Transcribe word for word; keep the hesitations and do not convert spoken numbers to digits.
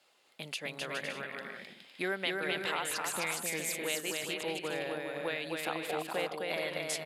entering the room. You remember your past experiences where these people were, where you felt awkward and